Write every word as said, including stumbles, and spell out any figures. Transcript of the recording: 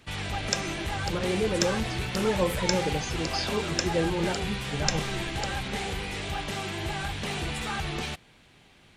Mariano Lalande, premier entraîneur de la sélection, est également l'arbitre de la rencontre.